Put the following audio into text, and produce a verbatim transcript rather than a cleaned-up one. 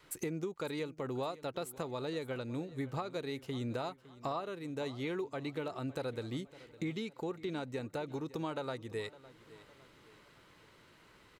ಎಂದೂ ಕರೆಯಲ್ಪಡುವ ತಟಸ್ಥ ವಲಯಗಳನ್ನು ವಿಭಾಗ ರೇಖೆಯಿಂದ ಆರರಿಂದ ಏಳು ಅಡಿಗಳ ಅಂತರದಲ್ಲಿ ಇಡೀ ಕೋರ್ಟಿನಾದ್ಯಂತ ಗುರುತು ಮಾಡಲಾಗಿದೆ.